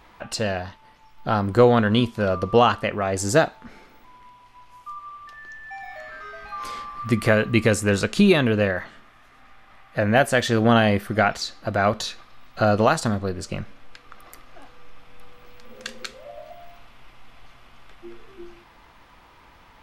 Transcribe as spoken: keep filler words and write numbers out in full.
to um, go underneath the, the block that rises up. Because, because there's a key under there. And that's actually the one I forgot about uh, the last time I played this game.